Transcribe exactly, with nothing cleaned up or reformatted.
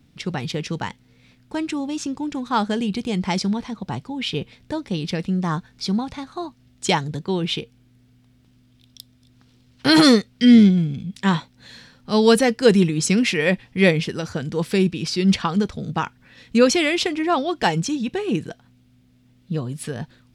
出版社出版。关注微信公众号和荔枝电台熊猫太后摆故事，都可以收听到熊猫太后讲的故事。嗯嗯啊，我在各地旅行时认识了很多非比寻常的同伴，有些人甚至让我感激一辈子。有一次